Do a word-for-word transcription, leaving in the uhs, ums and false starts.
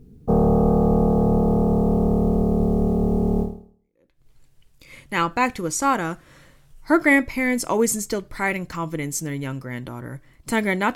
Now, back to Asada. Her grandparents always instilled pride and confidence in their young granddaughter, telling her not